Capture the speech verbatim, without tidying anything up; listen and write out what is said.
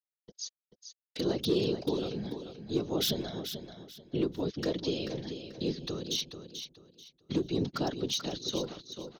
Пелагея Егоровна, его жена, Любовь Гордеевна, их дочь, Любим Карпыч Торцов,